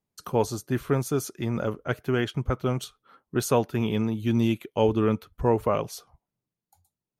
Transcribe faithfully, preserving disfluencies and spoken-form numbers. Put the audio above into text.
causes differences in activation patterns, resulting in unique odorant profiles.